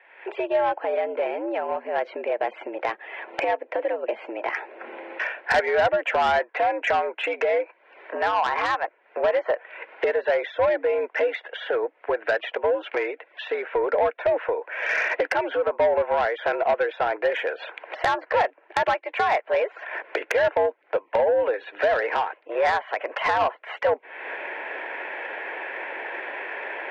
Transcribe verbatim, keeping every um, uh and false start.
재계와 관련된 영어 회화 준비해봤습니다. 대화부터 들어보겠습니다. Have you ever tried tenchong jjigae? No, I haven't. What is it? It is a soybean paste soup with vegetables, meat, seafood, or tofu. It comes with a bowl of rice and other side dishes. Sounds good. I'd like to try it, please. Be careful. The bowl is very hot. Yes, I can tell. It's still...